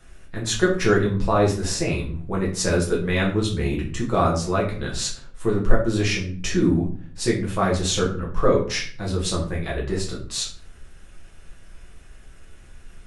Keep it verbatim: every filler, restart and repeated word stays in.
And Scripture implies the same when it says that man was made to God's likeness, for the preposition to signifies a certain approach, as of something at a distance.